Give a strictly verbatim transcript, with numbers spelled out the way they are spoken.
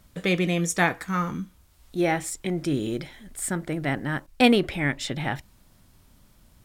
baby names dot com. Yes, indeed. It's something that not any parent should have.